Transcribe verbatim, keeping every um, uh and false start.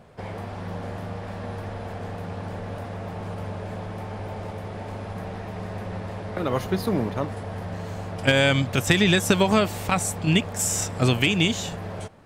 Ja, aber was spielst du momentan? Ähm, tatsächlich letzte Woche fast nix, also wenig.